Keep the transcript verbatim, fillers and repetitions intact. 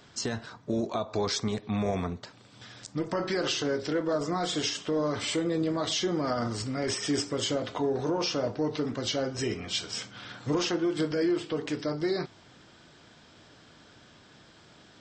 у апошні момант? Ну, па-першае, трэба адзначыць, што сёння немагчыма знайсці спачатку грошы, а потым пачаць дзейнічаць. Грошы людзі даюць толькі тады,